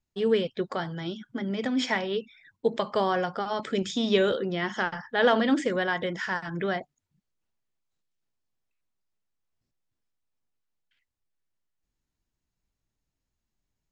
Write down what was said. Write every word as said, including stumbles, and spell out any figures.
เวทดูก่อนไหมมันไม่ต้องใช้อุปกรณ์แล้วก็พื้นที่เยอะอย่างเงี้ยค่ะแล้วเราไม่ต้องเสียเวลาเดินทางด้วย